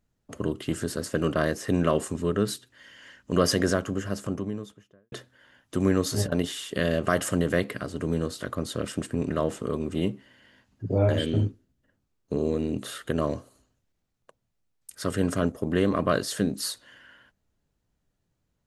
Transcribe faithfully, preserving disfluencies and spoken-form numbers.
produktiv ist, als wenn du da jetzt hinlaufen würdest. Und du hast ja gesagt, du bist- hast von Dominus bestellt. Dominus ist ja Ja, nicht äh, weit von dir weg. Also Dominus, da kannst du ja fünf Minuten laufen irgendwie. ja, Ähm, stimmt. und genau, ist auf jeden Fall ein Problem, aber ich finde es